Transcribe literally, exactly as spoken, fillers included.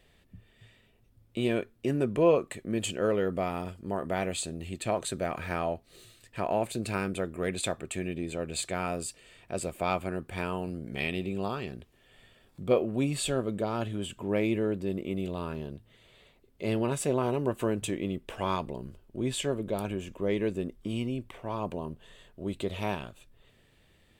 You know, in the book mentioned earlier by Mark Batterson, he talks about how how oftentimes our greatest opportunities are disguised as a five hundred pound man-eating lion. But we serve a God who is greater than any lion. And when I say lion, I'm referring to any problem. We serve a God who's greater than any problem we could have.